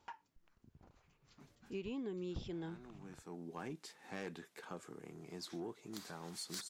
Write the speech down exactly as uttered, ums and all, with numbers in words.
Ирина Михина. With a white head covering is walking down some